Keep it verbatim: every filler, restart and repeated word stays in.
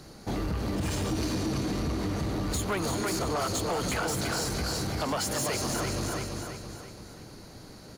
Spring on, the launch broadcasters. I must disable them.